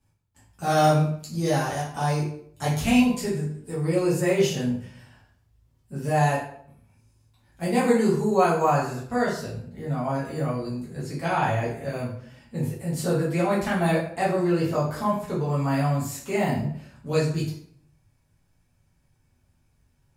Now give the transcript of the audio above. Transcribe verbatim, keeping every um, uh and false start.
Um, yeah, I, I came to the, the realization that I never knew who I was as a person, you know, I, you know, as a guy. I, um, and, and so that the only time I ever really felt comfortable in my own skin was be